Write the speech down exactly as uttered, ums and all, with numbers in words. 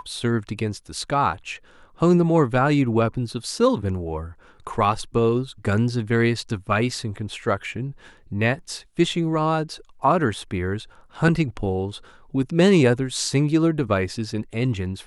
served against the Scotch, hung the more valued weapons of sylvan war: crossbows, guns of various device and construction, nets, fishing rods, otter spears, hunting poles, with many other singular devices and engines